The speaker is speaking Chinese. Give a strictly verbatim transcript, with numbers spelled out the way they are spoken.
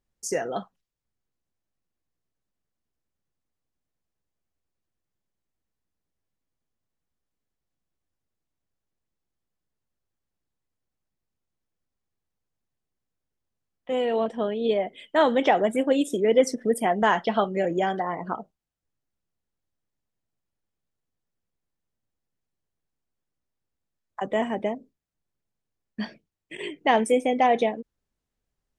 写了。对，我同意。那我们找个机会一起约着去浮潜吧，正好我们有一样的爱好。好的，好的。那我们今天先到这儿。